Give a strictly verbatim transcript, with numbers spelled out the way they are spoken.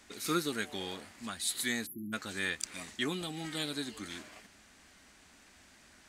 それぞれこう、まあ、出演する中でいろんな問題が出てくる